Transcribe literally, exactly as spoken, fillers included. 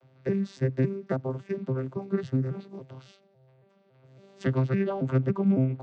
el setenta por ciento del Congreso y de los votos. Se conseguirá un frente común